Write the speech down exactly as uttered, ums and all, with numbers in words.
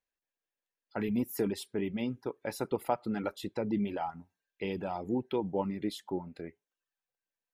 All'inizio l'esperimento è stato fatto nella città di Milano ed ha avuto buoni riscontri.